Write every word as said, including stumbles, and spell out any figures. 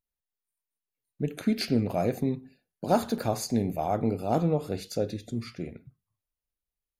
Mit quietschenden Reifen brachte Karsten den Wagen gerade noch rechtzeitig zum Stehen.